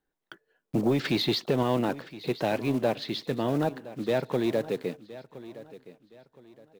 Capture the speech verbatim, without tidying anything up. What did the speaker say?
Wifi sistema onak eta argindar sistema onak beharko lirateke.